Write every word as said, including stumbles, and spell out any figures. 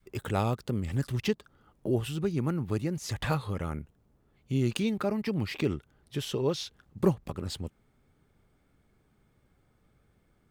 اخلاق تہٕ محنت وچھتھ اوسس بہٕ یمن ؤرین سیٹھاہ حٲران۔ یہ یقین کرن چھ مشکل ز سۄ ٲس برٛونٛہہ پکنس مت۔